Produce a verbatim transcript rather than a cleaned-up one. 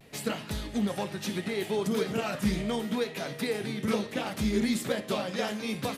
Una volta ci vedevo due prati, non due cantieri bloccati rispetto agli anni.